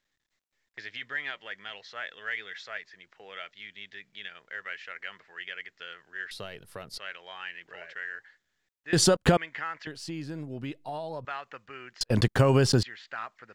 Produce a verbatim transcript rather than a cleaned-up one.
Because if you bring up like metal sight, regular sights, and you pull it up, you need to, you know, everybody's shot a gun before. You got to get the rear sight and the front sight aligned and pull right. the trigger. This upcoming concert season will be all about the boots, and Tecovas is your stop for the